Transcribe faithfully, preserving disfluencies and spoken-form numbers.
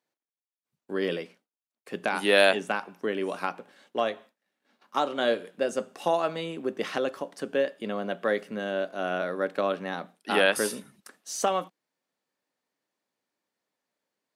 Really? Could that, yeah. is that really what happened? Like, I don't know, there's a part of me with the helicopter bit, you know, when they're breaking the uh, Red Guardian out, out yes. of prison. Some of